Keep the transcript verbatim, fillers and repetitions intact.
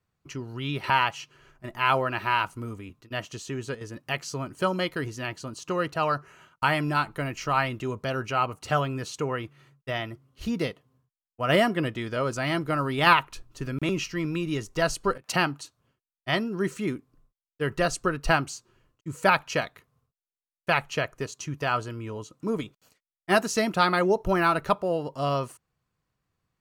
to rehash an hour and a half movie. Dinesh D'Souza is an excellent filmmaker. He's an excellent storyteller. I am not going to try and do a better job of telling this story than he did. What I am going to do, though, is I am going to react to the mainstream media's desperate attempt and refute their desperate attempts to fact check, fact check this two thousand Mules movie. And at the same time, I will point out a couple of